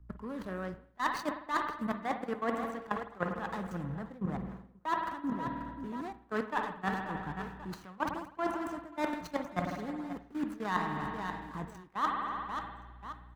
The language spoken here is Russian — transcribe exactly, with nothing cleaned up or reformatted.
такую же роль. Также так иногда переводится как только один. Например, так или только одна штука. Еще можно использовать это наличие в значении идеально. Один